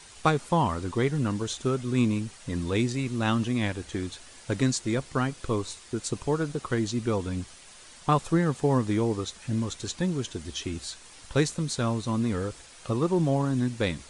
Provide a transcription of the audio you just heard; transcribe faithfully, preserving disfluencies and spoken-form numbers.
By far the greater number stood leaning in lazy, lounging attitudes against the upright posts that supported the crazy building, while three or four of the oldest and most distinguished of the chiefs placed themselves on the earth a little more in advance.